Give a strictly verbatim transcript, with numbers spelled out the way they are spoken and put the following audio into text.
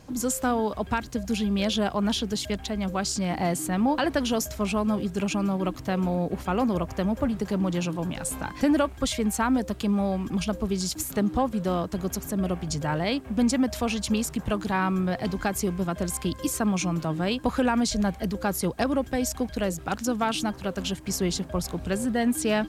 Został oparty w dużej mierze o nasze doświadczenia właśnie E S M u, ale także o stworzoną i wdrożoną rok temu, uchwaloną rok temu politykę młodzieżową miasta. Ten rok poświęcamy takiemu, można powiedzieć, wstępowi do tego, co chcemy robić dalej. Będziemy tworzyć miejski program edukacji obywatelskiej i samorządowej. Pochylamy się nad edukacją europejską, która jest bardzo ważna, która także wpisuje się w polską prezydencję.